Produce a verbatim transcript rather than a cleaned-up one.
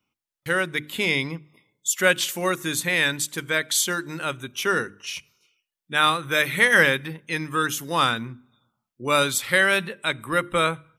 Herod the king stretched forth his hands to vex certain of the church. Now, the Herod in verse one was Herod Agrippa